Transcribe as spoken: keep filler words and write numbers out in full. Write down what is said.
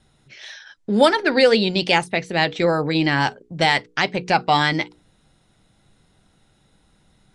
One of the really unique aspects about your arena that I picked up on